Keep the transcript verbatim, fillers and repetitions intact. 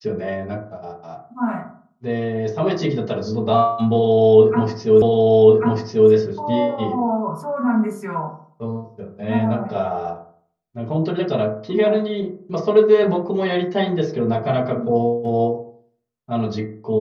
すよね。なんか、はい。で、寒い地域だったらずっと暖房もあ、必要もあ、必要ですし、そう、そうなんですよ。そうですよね。なんはい。か、なんか本当にだから気軽に、まあそれで僕もやりたいんですけど、なかなかこう、あの実行